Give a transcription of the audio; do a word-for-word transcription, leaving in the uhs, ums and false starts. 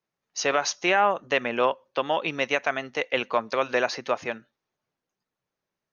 Sebastião de Mello tomó inmediatamente el control de la situación.